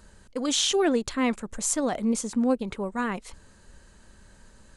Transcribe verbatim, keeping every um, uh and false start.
It was surely time for Priscilla and Missus Morgan to arrive.